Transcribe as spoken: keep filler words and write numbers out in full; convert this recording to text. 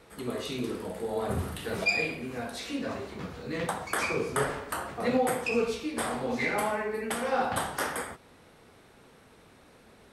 今シングルのフォアワンに来た場合、みんなチキータできますよね。そうですね。でもそのチキータがもう狙われてるから。